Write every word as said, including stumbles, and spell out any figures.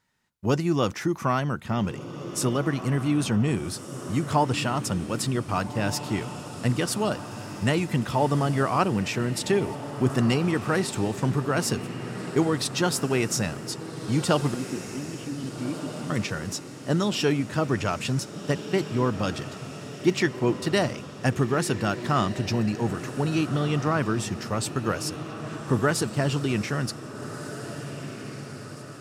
Whether you love true crime or comedy, celebrity interviews or news, you call the shots on what's in your podcast queue. And guess what? Now you can call them on your auto insurance too, with the Name Your Price tool from Progressive. It works just the way it sounds. You tell Progressive your insurance, and they'll show you coverage options that fit your budget. Get your quote today at Progressive dot com to join the over twenty-eight million drivers who trust Progressive. Progressive Casualty Insurance